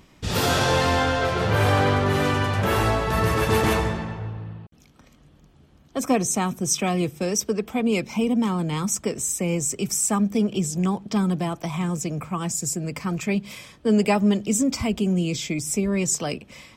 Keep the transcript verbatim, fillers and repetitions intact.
Let's go to South Australia first, where the Premier Peter Malinauskas says if something is not done about the housing crisis in the country, then the government isn't taking the issue seriously.